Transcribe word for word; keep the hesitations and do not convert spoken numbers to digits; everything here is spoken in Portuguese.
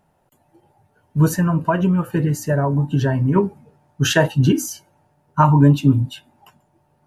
"Você não pode me oferecer algo que já é meu?" o chefe disse? arrogantemente.